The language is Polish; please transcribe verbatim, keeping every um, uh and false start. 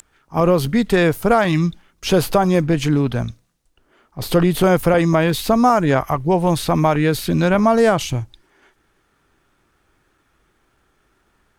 a rozbity Efraim przestanie być ludem. A stolicą Efraima jest Samaria, a głową Samarii jest syn Remaliasza.